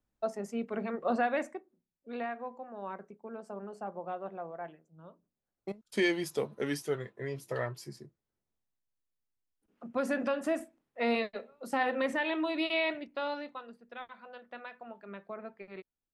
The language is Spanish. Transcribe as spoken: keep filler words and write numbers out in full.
O sea, sí, por ejemplo, o sea, ves que le hago como artículos a unos abogados laborales, ¿no? Sí, he visto, he visto en, en Instagram, sí, sí. Pues entonces, eh, o sea, me sale muy bien y todo, y cuando estoy trabajando el tema, como que me acuerdo que